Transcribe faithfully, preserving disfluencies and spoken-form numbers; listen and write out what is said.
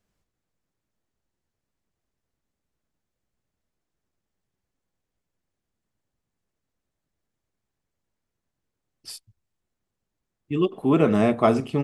Que loucura, né? Quase que um,